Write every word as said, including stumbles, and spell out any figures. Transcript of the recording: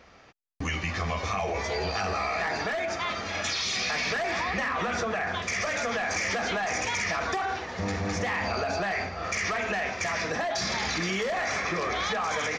will become a powerful ally. Activate! Activate! Now, left shoulder, right shoulder, left leg. Now, duck! Stand on left leg, right leg, down to the head. Yes! Good job.